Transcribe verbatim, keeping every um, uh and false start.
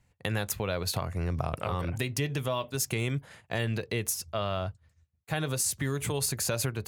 And that's what I was talking about. Okay. Um, they did develop this game, and it's uh, kind of a spiritual successor to